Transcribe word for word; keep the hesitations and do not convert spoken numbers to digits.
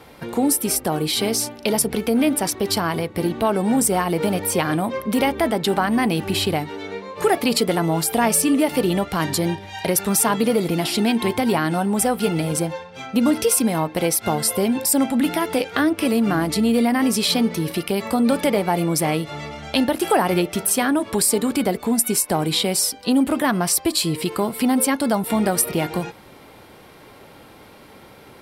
Kunsthistorisches è la soprintendenza speciale per il polo museale veneziano diretta da Giovanna Nepi Scirè. Curatrice della mostra è Silvia Ferino Paggen, responsabile del Rinascimento italiano al Museo Viennese. Di moltissime opere esposte sono pubblicate anche le immagini delle analisi scientifiche condotte dai vari musei, e in particolare dei Tiziano posseduti dal Kunsthistorisches in un programma specifico finanziato da un fondo austriaco.